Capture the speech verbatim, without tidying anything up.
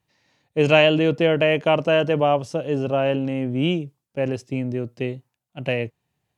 Israel के उत्ते attack करता है तो वापस इजराइल ने भी पैलस्तीन के उत्ते अटैक